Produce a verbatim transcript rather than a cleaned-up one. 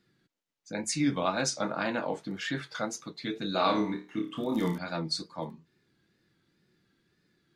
Sein Ziel war es, an eine auf dem Schiff transportierte Ladung mit Plutonium heranzukommen.